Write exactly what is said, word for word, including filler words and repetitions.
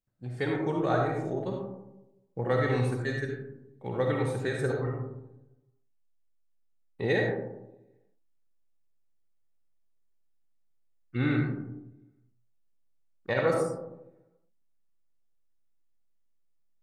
الفيلم كله قاعدين في اوضه، والراجل مستفز، والراجل مستفز لكل. ايه. امم. يعني بس